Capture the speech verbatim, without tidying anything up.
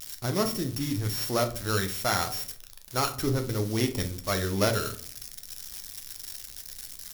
I must indeed have slept very fast, not to have been awakened by your letter.